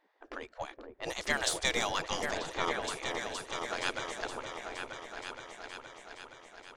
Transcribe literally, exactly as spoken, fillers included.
pretty quick. And if you're in a studio like all things comedy, like I'm